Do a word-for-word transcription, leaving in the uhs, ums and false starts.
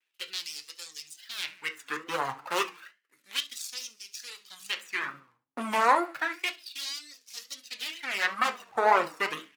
that many of the buildings have withstood the earthquake. Would the same be true of Concepcion? No, Concepcion has been traditionally a much poorer city.